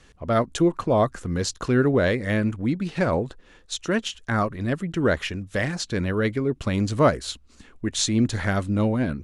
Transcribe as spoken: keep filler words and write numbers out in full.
About two o'clock the mist cleared away, and we beheld, stretched out in every direction, vast and irregular plains of ice, which seemed to have no end.